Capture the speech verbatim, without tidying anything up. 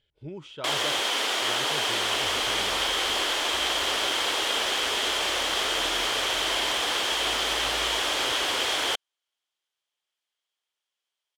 ہوں شاہ بخش ذائقہ جناب حسینیہ